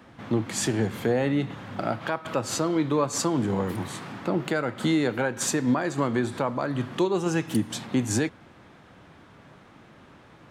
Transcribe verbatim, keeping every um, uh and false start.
no que se refere à captação e doação de órgãos. Então, quero aqui agradecer mais uma vez o trabalho de todas as equipes e dizer